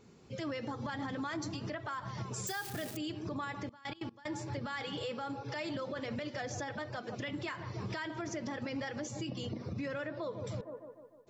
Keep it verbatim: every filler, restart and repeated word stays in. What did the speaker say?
हुए भगवान हनुमान जी की कृपा सब प्रदीप कुमार तिवारी, वंश तिवारी एवं कई लोगों ने मिलकर शरबत का वितरण किया। कानपुर से धर्मेंद्र अवस्थी की ब्यूरो रिपोर्ट।